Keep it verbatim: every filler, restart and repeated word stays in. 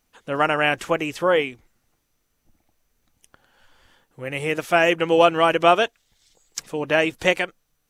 The run around twenty-three. Winner here, the Fave, number one right above it for Dave Peckham.